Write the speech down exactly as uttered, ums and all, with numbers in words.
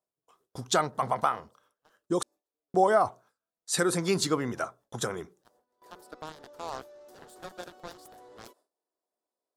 국장 빵빵빵. 역 뭐야? 새로 생긴 직업입니다, 국장님.